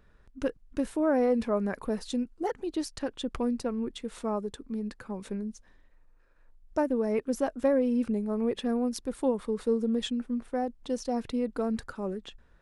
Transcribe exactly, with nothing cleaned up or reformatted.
But before I enter on that question, let me just touch a point on which your father took me into confidence. By the way, it was that very evening on which I once before fulfilled a mission from Fred, just after he had gone to college.